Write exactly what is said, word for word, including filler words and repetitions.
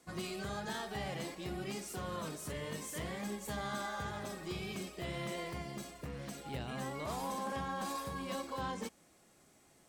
di non avere più risorse senza di te. E allora io quasi